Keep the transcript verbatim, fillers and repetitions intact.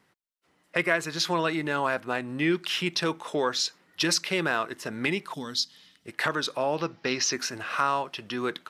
Hey guys, I just want to let you know I have my new keto course just came out. It's a mini course. It covers all the basics and how to do it